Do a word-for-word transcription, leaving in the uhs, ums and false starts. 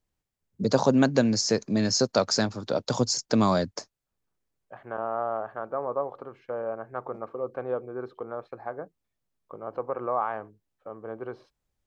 بتاخد مادة من الست من الست أقسام، فبتبقى بتاخد ست مواد. احنا احنا عندنا موضوع مختلف شوية، يعني احنا كنا في الأولى والتانية بندرس كلنا نفس الحاجة. كنا نعتبر اللي هو عام، فبندرس